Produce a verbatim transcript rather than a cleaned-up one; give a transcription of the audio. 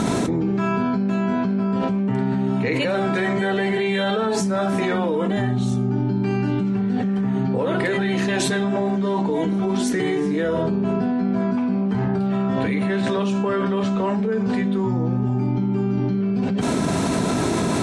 Que canten de alegría las naciones, porque riges el mundo con justicia, riges los pueblos con rectitud.